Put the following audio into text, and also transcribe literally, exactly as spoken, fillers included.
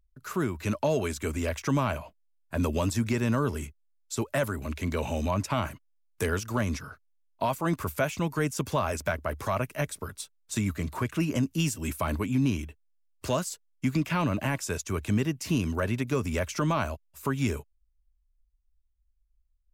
crew can always go the extra mile, and the ones who get in early so everyone can go home on time. There's Grainger, offering professional-grade supplies backed by product experts so you can quickly and easily find what you need. Plus, you can count on access to a committed team ready to go the extra mile for you.